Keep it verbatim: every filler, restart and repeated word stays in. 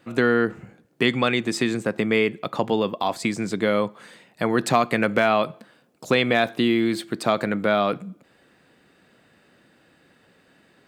their big money decisions that they made a couple of off seasons ago. And we're talking about Clay Matthews. We're talking about